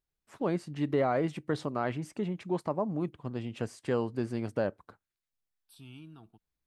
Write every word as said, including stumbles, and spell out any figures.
influência de ideais de personagens que a gente gostava muito quando a gente assistia os desenhos da época. Sim, não.